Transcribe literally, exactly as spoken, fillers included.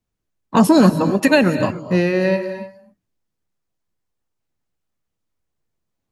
あ、そうなんだ。持って帰るんだ。へえ。